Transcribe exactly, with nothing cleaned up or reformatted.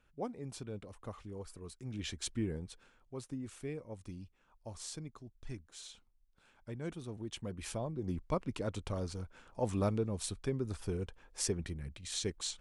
One incident of Cagliostro's English experience was the affair of the arsenical pigs, a notice of which may be found in the Public Advertiser of London of September the third, seventeen eighty-six.